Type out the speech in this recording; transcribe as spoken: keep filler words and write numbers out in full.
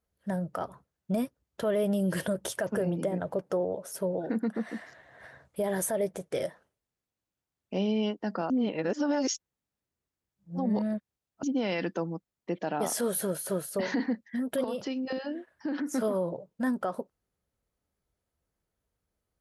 なんかね、トレーニングの企ト画レーニング。みたいなことを、そう、やらされてて。ええー、なんかね、それ、そうも、うん。私にはやると思ってたいや、ら、そうそうそうそう。本当に、コーチング。そう。なんかほ